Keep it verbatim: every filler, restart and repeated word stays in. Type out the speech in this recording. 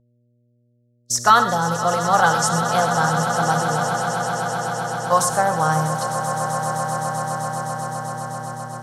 Skandaali oli moralismin eltaannuttava duo. Oscar Wilde.